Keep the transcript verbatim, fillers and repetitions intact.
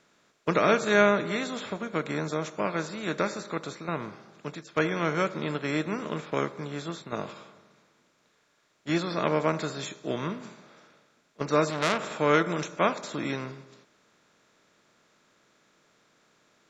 Und als er Jesus vorübergehen sah, sprach er, siehe, das ist Gottes Lamm. Und die zwei Jünger hörten ihn reden und folgten Jesus nach. Jesus aber wandte sich um und sah sie nachfolgen und sprach zu ihnen,